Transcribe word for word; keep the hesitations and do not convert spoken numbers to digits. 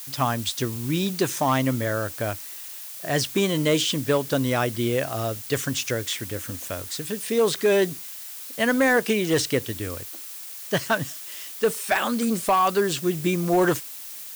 times to redefine America as being a nation built on the idea of different strokes for different folks. If it feels good in America, you just get to do it. The founding fathers would be mortified.